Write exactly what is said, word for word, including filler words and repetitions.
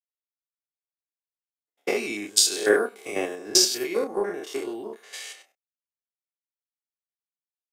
Hey, this is Eric, and in this video we're going to take a look